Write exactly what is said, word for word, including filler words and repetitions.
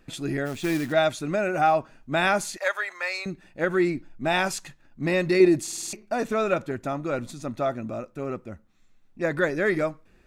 Actually here, I'll show you the graphs in a minute, how masks, every main, every mask mandated. I throw that up there, Tom. Go ahead. Since I'm talking about it, throw it up there. Yeah, great. There you go.